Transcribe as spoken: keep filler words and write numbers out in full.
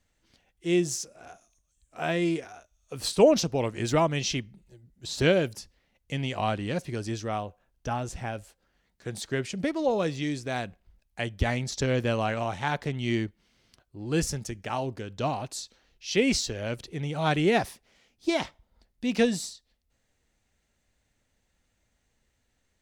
is a, a staunch supporter of Israel. I mean, she served in the I D F because Israel does have conscription. People always use that against her. They're like, oh, how can you listen to Gal Gadot? She served in the I D F. Yeah, because